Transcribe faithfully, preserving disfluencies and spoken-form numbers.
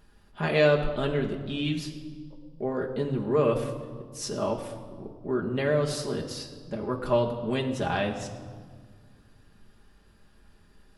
High up under the eaves or in the roof itself were narrow slits that were called wind's eyes.